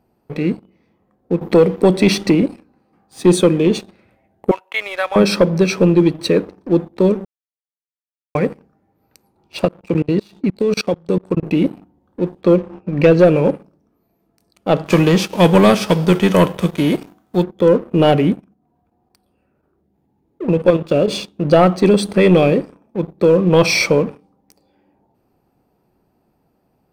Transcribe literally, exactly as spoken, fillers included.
উত্তর পঁচিশটি। ছেচল্লিশ কোনটি নিরাময় শব্দের সন্ধি বিচ্ছেদ? উত্তর সাতচল্লিশ ইতর শব্দ কোনটি? উত্তর গেজানো। আটচল্লিশ অবলা শব্দটির অর্থ কি? উত্তর নারী। উনপঞ্চাশ যা চিরস্থায়ী নয়? উত্তর নশ্বর।